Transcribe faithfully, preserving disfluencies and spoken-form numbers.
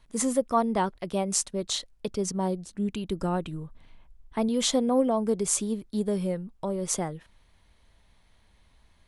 This is the conduct against which it is my duty to guard you, and you shall no longer deceive either him or yourself.